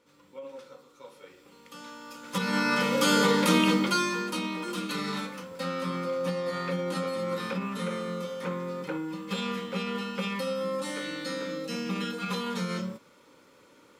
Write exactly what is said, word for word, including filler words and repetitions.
One more cup of coffee.